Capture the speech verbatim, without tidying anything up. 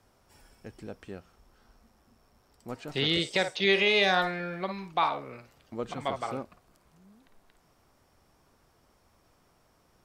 Avec la pierre. On va déjà faire ça. Capturé un lombal. On va déjà faire ça.